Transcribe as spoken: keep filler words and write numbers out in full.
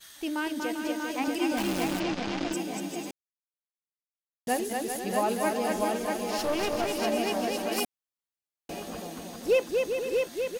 revolver Sholay